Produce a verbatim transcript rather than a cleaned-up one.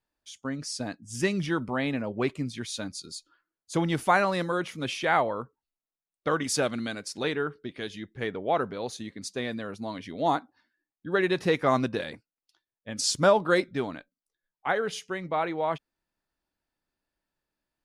Spring scent zings your brain and awakens your senses. So when you finally emerge from the shower thirty-seven minutes later, because you pay the water bill so you can stay in there as long as you want, you're ready to take on the day and smell great doing it. Irish Spring Body Wash